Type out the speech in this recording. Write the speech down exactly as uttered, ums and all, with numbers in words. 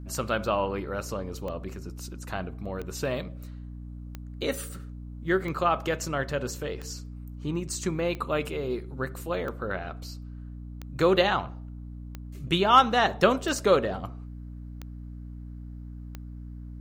sometimes All Elite Wrestling as well, because it's it's kind of more the same. If Jurgen Klopp gets in Arteta's face, he needs to make like a Ric Flair, perhaps. Go down. Beyond that, don't just go down.